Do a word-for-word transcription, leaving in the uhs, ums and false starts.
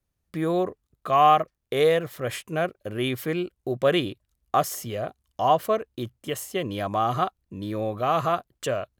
pure car air freshener रीफिल् उपरि अस्य offer इत्यस्य नियमाः नियोगाः च